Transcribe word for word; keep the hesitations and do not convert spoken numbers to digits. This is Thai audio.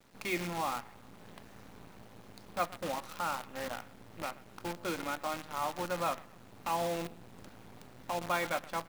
กินว่ะแบบหัวขาดเลยอ่ะแบบกูตื่นมาตอนเช้ากูจะแบบเอาเอาใบแบบชา